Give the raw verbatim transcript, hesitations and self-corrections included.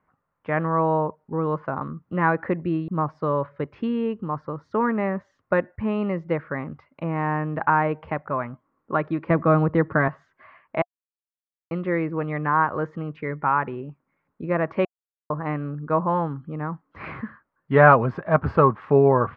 General rule of thumb. Now, it could be muscle fatigue, muscle soreness, but pain is different. And I kept going, like you kept going with your press. And injuries, when you're not listening to your body, you got to take it and go home, you know? Yeah, it was episode four